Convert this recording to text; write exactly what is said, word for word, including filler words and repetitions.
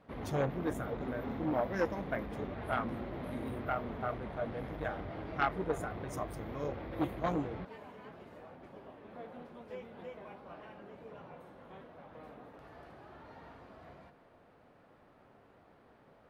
เชิญผู้โดยสารคนนั้นคุณหมอก็จะต้องแต่งชุดตามตามตามเป็นการเน้นทุกอย่างพาผู้โดยสารไปสอบสวนโรคอีกห้องหนึ่ง